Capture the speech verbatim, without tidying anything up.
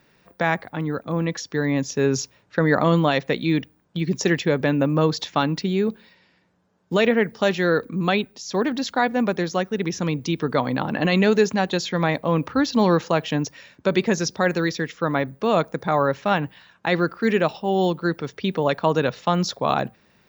back on your own experiences from your own life that you'd you consider to have been the most fun to you. Lighthearted pleasure might sort of describe them, but there's likely to be something deeper going on. And I know this not just from my own personal reflections, but because as part of the research for my book, The Power of Fun, I recruited a whole group of people. I called it a fun squad.